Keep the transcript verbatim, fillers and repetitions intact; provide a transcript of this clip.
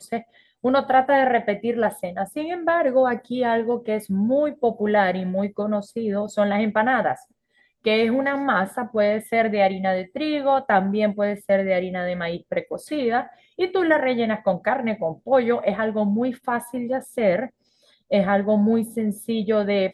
uno trata de repetir la cena. Sin embargo, aquí algo que es muy popular y muy conocido son las empanadas, que es una masa, puede ser de harina de trigo, también puede ser de harina de maíz precocida, y tú la rellenas con carne, con pollo. Es algo muy fácil de hacer, es algo muy sencillo de